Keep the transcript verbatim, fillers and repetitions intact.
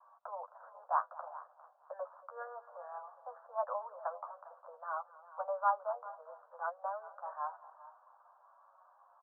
brought Sue back to her. The mysterious hero, who she had always unconsciously loved, when his identity was still unknown to her.